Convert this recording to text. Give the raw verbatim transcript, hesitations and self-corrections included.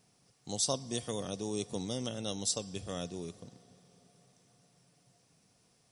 مصبح عدوكم، ما معنى مصبح عدوكم؟